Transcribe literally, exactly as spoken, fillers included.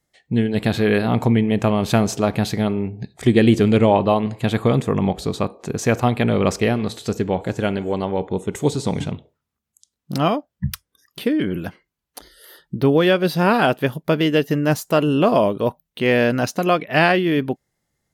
nu när kanske han kommer in med en annan känsla, kanske kan flyga lite under radarn, kanske skönt för honom också, så att se att han kan överraska igen och studsa tillbaka till den nivån han var på för två säsonger sedan. Ja, kul. Då gör vi så här att vi hoppar vidare till nästa lag, och eh, nästa lag är ju i